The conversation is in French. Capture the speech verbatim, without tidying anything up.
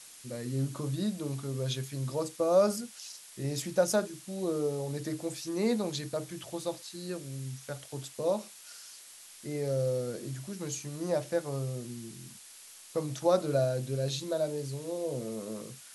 Bah, il y a eu le Covid, donc heu, bah, j'ai fait une grosse pause et suite à ça, du coup, heu, on était confinés, donc j'ai pas pu trop sortir ou faire trop de sport et heu et du coup, je me suis mis à faire, hem, comme toi, de la de la gym à la maison, heu